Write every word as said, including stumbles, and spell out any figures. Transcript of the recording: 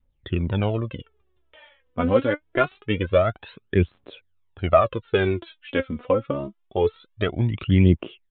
Themen der Neurologie. Mein heutiger Gast, wie gesagt, ist Privatdozent Steffen Pfeuffer aus der Uniklinik